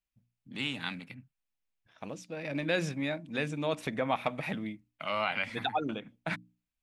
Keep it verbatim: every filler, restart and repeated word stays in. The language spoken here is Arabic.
ليه يا عم كده؟ خلاص بقى يعني لازم يعني لازم نقعد في الجامعة حبة حلوين اه احنا نتعلم.